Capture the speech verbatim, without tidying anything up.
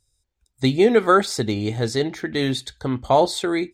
The university has introduced compulsory